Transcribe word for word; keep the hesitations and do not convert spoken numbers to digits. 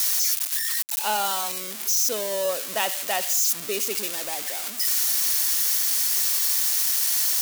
Um, so that, that's basically my background.